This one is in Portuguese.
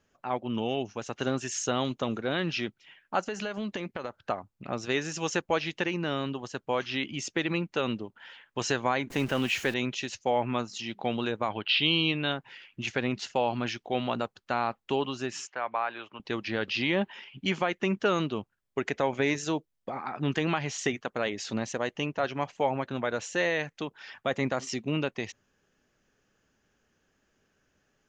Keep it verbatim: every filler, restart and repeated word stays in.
algo novo, essa transição tão grande, às vezes leva um tempo para adaptar. Às vezes você pode ir treinando, você pode ir experimentando. Você vai tentando diferentes formas de como levar a rotina, diferentes formas de como adaptar todos esses trabalhos no teu dia a dia e vai tentando, porque talvez o a- não tem uma receita para isso, né? Você vai tentar de uma forma que não vai dar certo, vai tentar a segunda,